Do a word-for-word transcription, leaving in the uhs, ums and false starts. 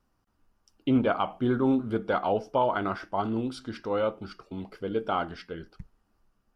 In der Abbildung wird der Aufbau einer spannungsgesteuerten Stromquelle dargestellt.